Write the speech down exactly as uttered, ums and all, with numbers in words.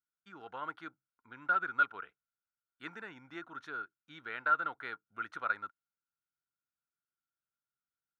ഈ ഒബാമയ്ക്ക് മിണ്ടാതിരുന്നാൽ പോരെ? എന്തിനാ ഇന്ത്യയെക്കുറിച്ച് ഈ വേണ്ടാതനൊക്കെ വിളിച്ചു പറയുന്നത്?